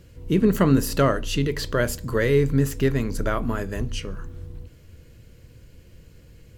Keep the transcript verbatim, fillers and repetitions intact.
Even from the start, she'd expressed grave misgivings about my venture.